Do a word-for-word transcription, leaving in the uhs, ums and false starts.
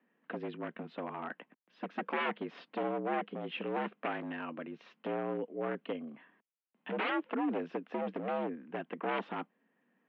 because he's working so hard. Six o'clock, he's still working. He should have left by now, but he's still working. And all through this, it seems to me that the grasshopper